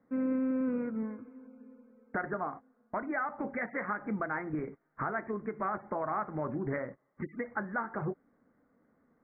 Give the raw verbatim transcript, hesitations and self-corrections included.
तर्जमा, और ये आपको कैसे हाकिम बनाएंगे हालांकि उनके पास तौरात मौजूद है जिसमें अल्लाह का हुक्म